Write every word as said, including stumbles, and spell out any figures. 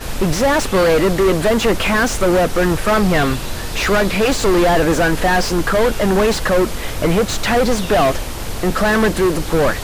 Exasperated, the adventurer cast the weapon from him, shrugged hastily out of his unfastened coat and waistcoat, and hitched tight his belt, and clambered through the port.